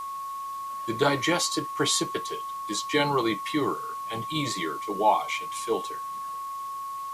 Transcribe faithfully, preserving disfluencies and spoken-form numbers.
The digested precipitate is generally purer and easier to wash and filter.